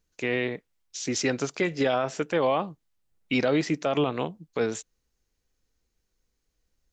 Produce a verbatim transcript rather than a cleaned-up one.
que si sientes que ya se te va, ir a visitarla, ¿no? Pues